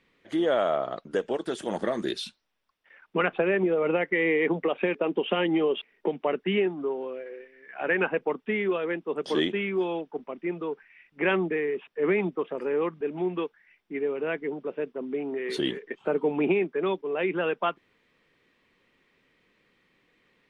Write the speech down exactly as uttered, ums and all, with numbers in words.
Aquí a Deportes con los Grandes. Buenas tardes, Emio. De verdad que es un placer tantos años compartiendo eh, arenas deportivas, eventos deportivos, sí. compartiendo grandes eventos alrededor del mundo, y de verdad que es un placer también eh, sí. estar con mi gente, ¿no? Con la isla de Pat.